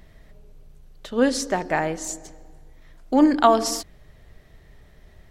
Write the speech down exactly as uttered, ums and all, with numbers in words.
Tröstergeist, unaus